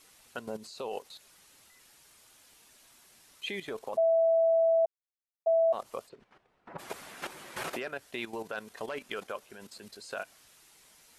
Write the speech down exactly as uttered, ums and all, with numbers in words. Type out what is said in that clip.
and then sort. Choose your quantity button. The M F D will then collate your documents into set.